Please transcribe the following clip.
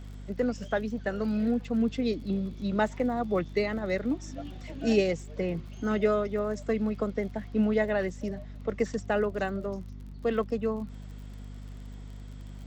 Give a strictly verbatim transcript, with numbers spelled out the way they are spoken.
gente nos está visitando mucho, mucho y, y, y más que nada voltean a vernos y este, no, yo, yo estoy muy contenta y muy agradecida porque se está logrando pues lo que yo